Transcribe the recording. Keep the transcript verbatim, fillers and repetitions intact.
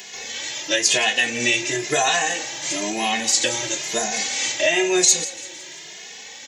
Let's try to make it right. Don't wanna start a fight. And we're so